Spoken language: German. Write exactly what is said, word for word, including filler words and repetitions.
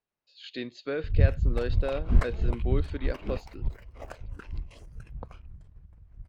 Es stehen zwölf Kerzenleuchter als Symbol für die Apostel.